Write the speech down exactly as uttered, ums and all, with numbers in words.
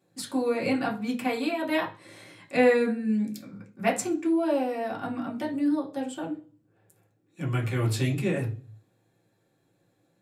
skulle ind og vikariere der. Øhm, hvad tænkte du øh, om, om den nyhed, da du så den? Ja, man kan jo tænke, at